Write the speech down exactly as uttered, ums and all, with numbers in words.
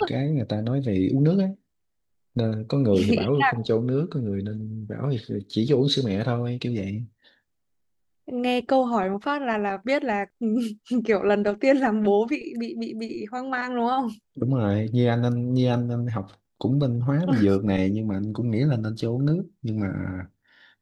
cái người ta nói về uống nước á, nên có người thì bảo không cho uống nước, có người nên bảo thì chỉ cho uống sữa mẹ thôi, kiểu vậy. Nghe câu hỏi một phát là là biết là kiểu lần đầu tiên làm bố bị bị bị bị hoang mang đúng không? Đúng rồi, như anh anh như anh anh học cũng bên hóa bên dược này, nhưng mà anh cũng nghĩ là nên cho uống nước, nhưng mà